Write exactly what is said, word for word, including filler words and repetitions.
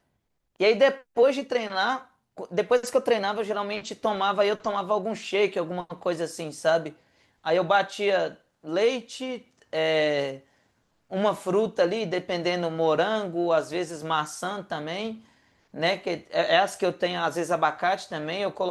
E aí depois de treinar, depois que eu treinava, eu geralmente tomava, eu tomava algum shake, alguma coisa assim, sabe? Aí eu batia leite, é, uma fruta ali, dependendo, morango, às vezes maçã também, né? Que é é as que eu tenho, às vezes abacate também, eu